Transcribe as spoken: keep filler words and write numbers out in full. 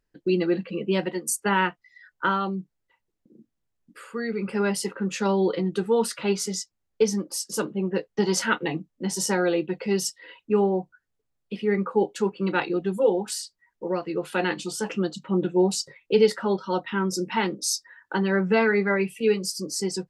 we know we're looking at the evidence there. Um, proving coercive control in divorce cases isn't something that, that is happening necessarily, because you're, if you're in court talking about your divorce, or rather your financial settlement upon divorce, it is cold hard pounds and pence. And there are very, very few instances of